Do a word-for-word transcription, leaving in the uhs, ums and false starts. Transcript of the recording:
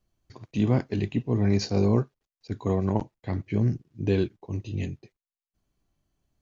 consecutiva, el equipo organizador se coronó campeón del continente.